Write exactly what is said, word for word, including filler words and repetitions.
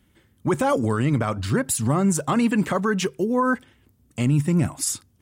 without worrying about drips, runs, uneven coverage, or anything else.